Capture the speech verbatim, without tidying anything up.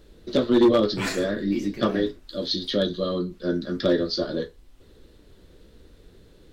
He's done really well, to be fair. He, he come in, obviously trained well and, and, and played on Saturday.